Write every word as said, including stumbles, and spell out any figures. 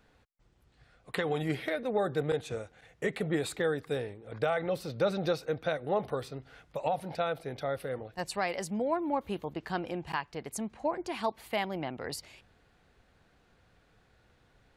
Okay, when you hear the word dementia, it can be a scary thing. A diagnosis doesn't just impact one person, but oftentimes the entire family. That's right. As more and more people become impacted, it's important to help family members